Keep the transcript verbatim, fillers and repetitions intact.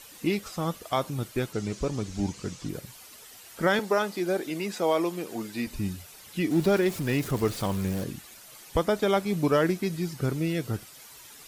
एक साथ आत्महत्या करने पर मजबूर कर दिया। क्राइम ब्रांच इधर इन्हीं सवालों में उलझी थी कि उधर एक नई खबर सामने आई। पता चला कि बुराड़ी के जिस घर में यह घट